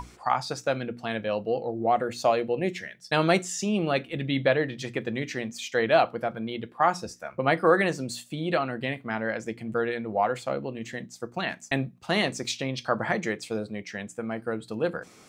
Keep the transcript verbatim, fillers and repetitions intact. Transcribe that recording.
process them into plant available or water soluble nutrients. Now, it might seem like it'd be better to just get the nutrients straight up without the need to process them, but microorganisms feed on organic matter as they convert it into water soluble nutrients for plants, and plants exchange carbohydrates for those nutrients that microbes deliver.